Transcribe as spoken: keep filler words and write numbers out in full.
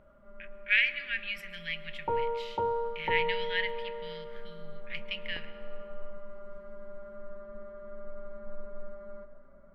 I know I'm using the language of witch, and I know a lot of people who I think of